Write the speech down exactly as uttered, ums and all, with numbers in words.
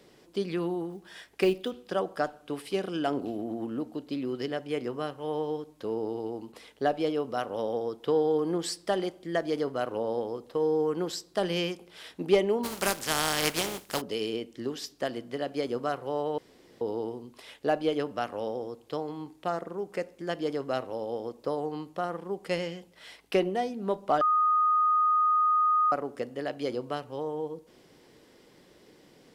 Che tu traucatto fier l'angolo, cotigliu della vieglio barotto, la vieglio barotto, nu stalet, la vieglio barotto, nu stalet, bien umbrazza e bien caudet, lo stalet della vieglio barotto, la vieglio barotto, un parruchet, la vieglio barotto, un parruchet, che nei mo pal parruchet della vieglio barotto.